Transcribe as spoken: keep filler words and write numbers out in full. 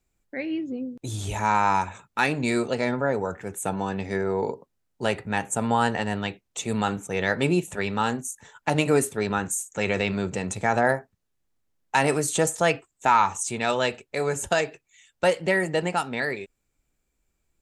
Crazy. Yeah, I knew, like, I remember I worked with someone who like met someone and then like two months later, maybe three months, I think it was three months later, they moved in together. And it was just like fast, you know, like it was like, but they're then they got married.